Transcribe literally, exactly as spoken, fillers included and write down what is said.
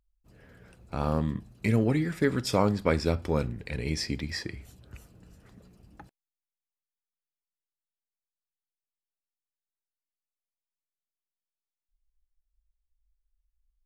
Um, you know, what are your favorite songs by Zeppelin and A C D C?